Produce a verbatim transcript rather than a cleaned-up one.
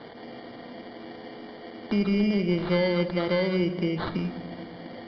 Ирина вязала дворовые песни.